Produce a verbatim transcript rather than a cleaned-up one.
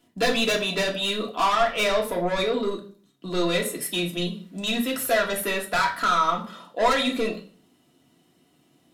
w w w dot r l for Royal Lewis, excuse me, music services dot com, or you can